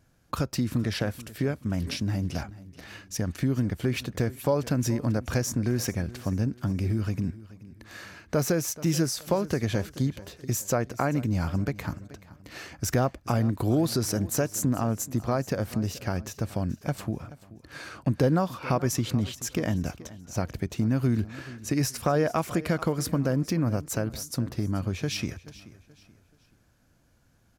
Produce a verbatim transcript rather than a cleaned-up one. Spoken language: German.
lukrativen Geschäft für Menschenhändler. Sie entführen Geflüchtete, foltern sie und erpressen Lösegeld von den Angehörigen. Dass es dieses Foltergeschäft gibt, ist seit einigen Jahren bekannt. Es gab ein großes Entsetzen, als die breite Öffentlichkeit davon erfuhr. Und dennoch habe sich nichts geändert, sagt Bettina Rühl. Sie ist freie Afrika-Korrespondentin und hat selbst zum Thema recherchiert.